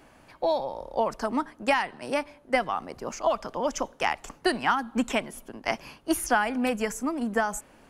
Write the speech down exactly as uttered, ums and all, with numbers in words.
o ortamı germeye devam ediyor. Orta Doğu çok gergin. Dünya diken üstünde. İsrail medyasının iddiası